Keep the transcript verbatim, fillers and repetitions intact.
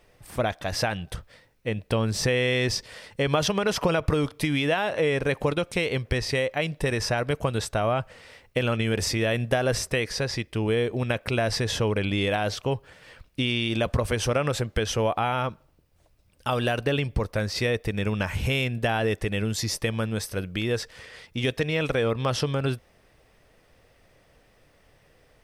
fracasando. Entonces, eh, más o menos con la productividad, eh, recuerdo que empecé a interesarme cuando estaba en la universidad en Dallas, Texas, y tuve una clase sobre liderazgo y la profesora nos empezó a hablar de la importancia de tener una agenda, de tener un sistema en nuestras vidas, y yo tenía alrededor más o menos